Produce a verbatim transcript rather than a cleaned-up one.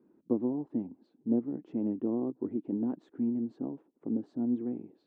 Above all things, never chain a dog where he cannot screen himself from the sun's rays.